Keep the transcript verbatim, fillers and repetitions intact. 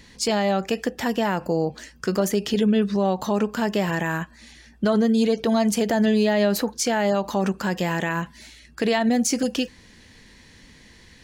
찌하여 깨끗하게 하고 그것에 기름을 부어 거룩하게 하라. 너는 이레 동안 제단을 위하여 속죄하여 거룩하게 하라. 그리하면 지극히